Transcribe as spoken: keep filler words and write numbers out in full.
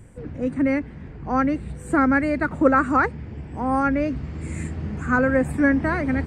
এখানে অনেক সামারে এটা খোলা হয়, অনেক ভালো রেস্টুরেন্টটা। এখানে